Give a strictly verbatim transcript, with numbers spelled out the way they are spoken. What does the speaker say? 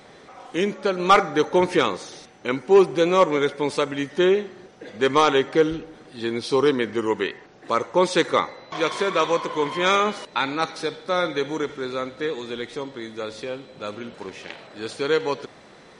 Une telle marque de confiance impose d'énormes responsabilités devant lesquelles je ne saurais me dérober. Par conséquent, j'accède à votre confiance en acceptant de vous représenter aux élections présidentielles d'avril prochain. Je serai votre